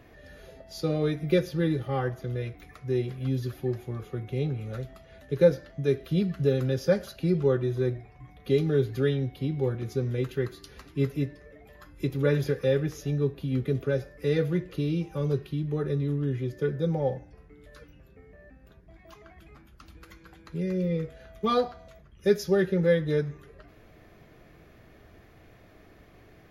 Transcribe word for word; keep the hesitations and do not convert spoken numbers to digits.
So it gets really hard to make the useful for, for gaming, right? Because the key, the M S X keyboard is a gamer's dream keyboard. It's a matrix. It it it registers every single key. You can press every key on the keyboard and you register them all. Yay! Well, it's working very good.